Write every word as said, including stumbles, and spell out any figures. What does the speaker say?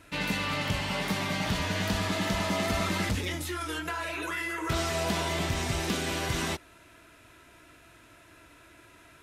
Into the night we roll.